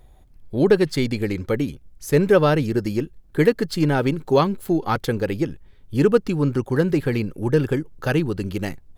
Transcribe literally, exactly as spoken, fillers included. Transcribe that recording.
ஊடகச் செய்திகளின்படி, சென்ற வார இறுதியில் கிழக்குச் சீனாவின் குவாங்ஃபு ஆற்றங்கரையில் இருபத்து ஒன்று குழந்தைகளின் உடல்கள் கரை ஒதுங்கின.